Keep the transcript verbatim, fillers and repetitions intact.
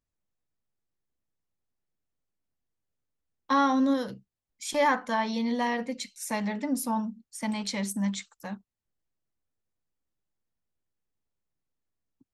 Aa, onu şey, hatta yenilerde çıktı sayılır değil mi? Son sene içerisinde çıktı.